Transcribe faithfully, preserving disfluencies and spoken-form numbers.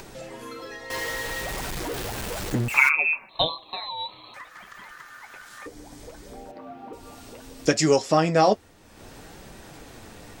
That you will find out